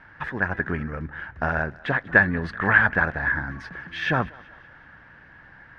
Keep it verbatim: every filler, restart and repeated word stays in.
shuffled out of the green room, uh, Jack Daniels grabbed out of their hands, shoved